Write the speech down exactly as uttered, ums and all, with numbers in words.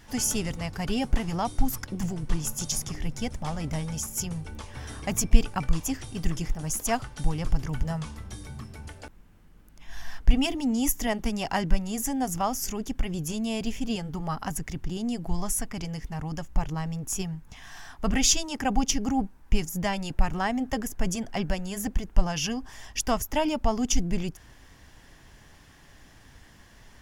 то Северная Корея провела пуск двух баллистических ракет малой дальности. А теперь об этих и других новостях более подробно. Премьер-министр Энтони Альбанезе назвал сроки проведения референдума о закреплении голоса коренных народов в парламенте. В обращении к рабочей группе в здании парламента господин Альбанезе предположил, что Австралия получит бюллетень